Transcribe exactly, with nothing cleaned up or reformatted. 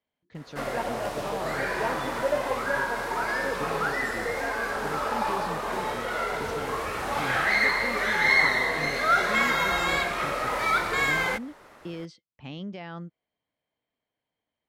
concerned about football. We don't have to do that. But I think it is important is that we have to think about it in three ways. One is paying down